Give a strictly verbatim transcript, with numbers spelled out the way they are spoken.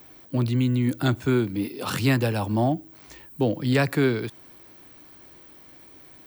On diminue un peu, mais rien d'alarmant. Bon, il n'y a que